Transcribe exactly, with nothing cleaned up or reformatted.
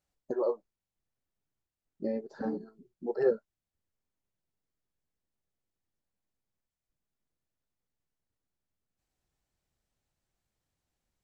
حلو قوي. يعني بتخ... مبهرة.